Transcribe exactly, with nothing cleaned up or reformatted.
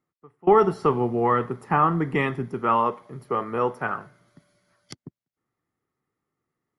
Before the Civil War, the town began to develop into a mill town.